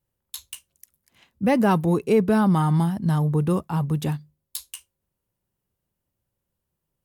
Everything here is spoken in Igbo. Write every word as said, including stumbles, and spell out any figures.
Berger bụ ebe ama ama na obodo Abuja.